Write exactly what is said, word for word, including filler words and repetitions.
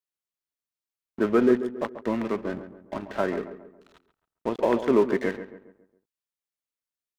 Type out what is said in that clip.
The village of Dondrobin, Ontario, was also located